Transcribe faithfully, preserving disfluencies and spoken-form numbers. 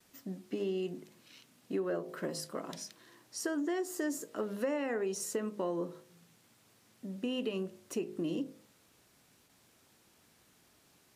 bead you will crisscross. So this is a very simple beading technique.